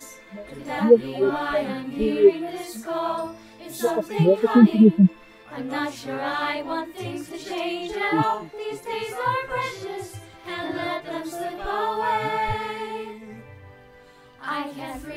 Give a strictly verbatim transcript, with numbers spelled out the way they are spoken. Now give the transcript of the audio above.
Could that be why I'm hearing this call? Is something coming? I'm not sure I want things to change at all. These days are precious, and let them slip away. I can't